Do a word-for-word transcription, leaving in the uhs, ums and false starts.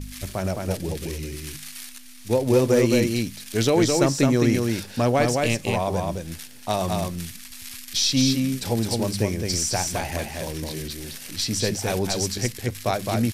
and find out what will they eat. What will they eat? There's always, There's always something, something you'll eat. My wife's, my wife's Aunt, Aunt Robin, Robin um, um, she, she told me this one thing and it just sat in my head for all these years. She said, I will just pick, pick five, give me